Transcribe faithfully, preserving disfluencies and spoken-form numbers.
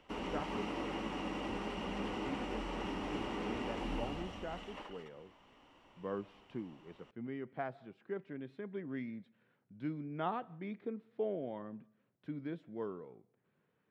Chapter Romans chapter twelve, verse two. It's a familiar passage of Scripture, and it simply reads, "Do not be conformed to this world,